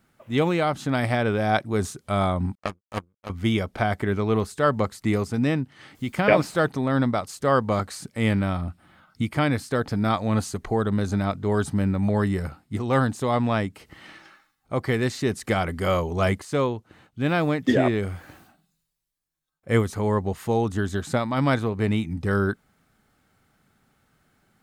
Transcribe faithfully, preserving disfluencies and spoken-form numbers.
The only option I had of that was um, a, a, a Via packet or the little Starbucks deals. And then you kind of yep. start to learn about Starbucks, and uh, you kind of start to not want to support them as an outdoorsman the more you, you learn. So I'm like, okay, this shit's got to go. Like, so then I went to, yep. it was horrible, Folgers or something. I might as well have been eating dirt.